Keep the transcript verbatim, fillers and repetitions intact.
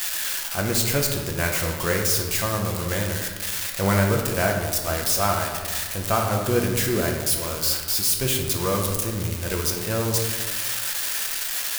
I mistrusted the natural grace and charm of her manner, and when I looked at Agnes by her side, and thought how good and true Agnes was, suspicions arose within me that it was an ill